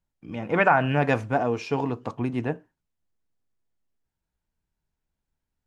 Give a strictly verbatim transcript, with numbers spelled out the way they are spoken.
يعني ابعد عن النجف بقى والشغل التقليدي ده.